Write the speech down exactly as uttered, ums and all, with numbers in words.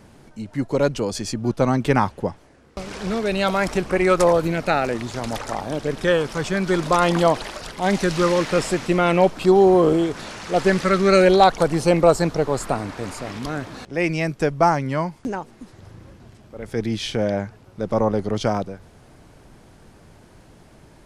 I più coraggiosi si buttano anche in acqua. Noi veniamo anche il periodo di Natale, diciamo qua, eh, perché facendo il bagno anche due volte a settimana o più, la temperatura dell'acqua ti sembra sempre costante, insomma. Eh. Lei niente bagno? No. Preferisce le parole crociate?